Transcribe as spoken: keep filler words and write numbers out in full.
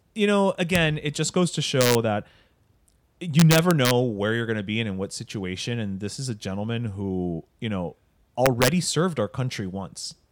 you know, again, it just goes to show that you never know where you're going to be and in what situation. And this is a gentleman who, you know, already served our country once.